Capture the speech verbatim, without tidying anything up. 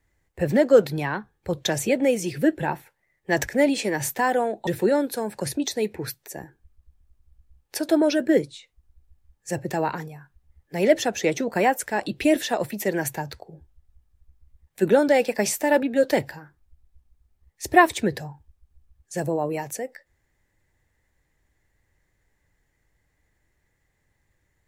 Pewnego dnia, podczas jednej z ich wypraw, natknęli się na starą, dryfującą w kosmicznej pustce. Co to może być? Zapytała Ania, najlepsza przyjaciółka Jacka i pierwsza oficer na statku. Wygląda jak jakaś stara biblioteka. Sprawdźmy to, zawołał Jacek.